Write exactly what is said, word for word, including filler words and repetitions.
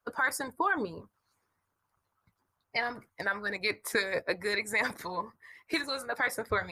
the person for me. And I'm, and I'm going to get to a good example. He just wasn't the person for me.